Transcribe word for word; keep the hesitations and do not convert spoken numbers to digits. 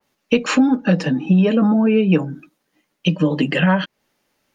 Ik fûn it in hiele moaie jûn. Ik wol dy graach.